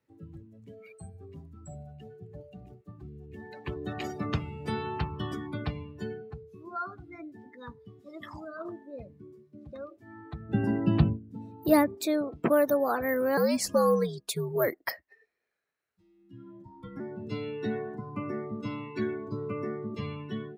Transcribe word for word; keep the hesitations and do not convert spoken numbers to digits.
You have to pour the water really slowly to work.